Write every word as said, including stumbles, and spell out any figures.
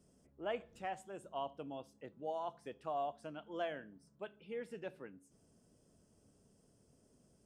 Like Tesla's Optimus, it walks, it talks, and it learns. But here's the difference.